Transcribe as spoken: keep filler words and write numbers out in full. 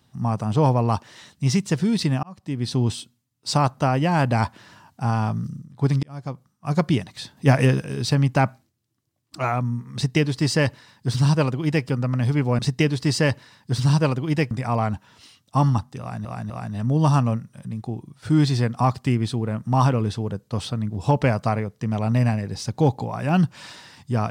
maataan sohvalla, niin sitten se fyysinen aktiivisuus saattaa jäädä ähm, kuitenkin aika, aika pieneksi. Ja, ja se mitä ähm, sitten tietysti se, jos ajatellaan, että kun itsekin on tämmöinen hyvinvointi, sitten tietysti se, jos ajatellaan, että kun itsekin alan ammattilainen, ja mullahan on niin kuin fyysisen aktiivisuuden mahdollisuudet tuossa niin kuin hopeatarjottimella nenän edessä koko ajan, ja